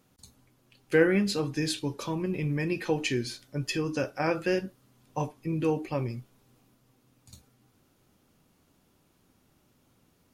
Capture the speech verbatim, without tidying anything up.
Variants of this were common in many cultures until the advent of indoor plumbing.